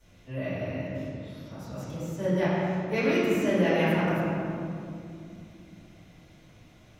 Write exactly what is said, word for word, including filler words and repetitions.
Eh, faço acho que é salhar. É bonito salhar, é a falta.